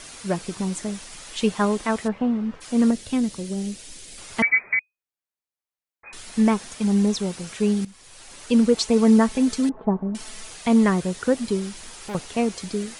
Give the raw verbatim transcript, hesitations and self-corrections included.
recognize her. She held out her hand in a mechanical way. And met in a miserable dream, in which they were nothing to each other, and neither could do or cared to do